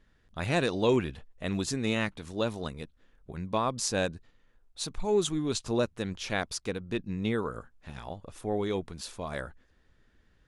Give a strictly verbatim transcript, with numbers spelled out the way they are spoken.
I had it loaded and was in the act of leveling it when Bob said, "Suppose we was to let them chaps get a bit nearer, Hal, afore we opens fire."